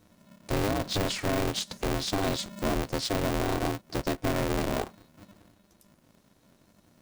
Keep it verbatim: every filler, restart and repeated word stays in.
The Nazis ranged in size from the single model to the pyramidal.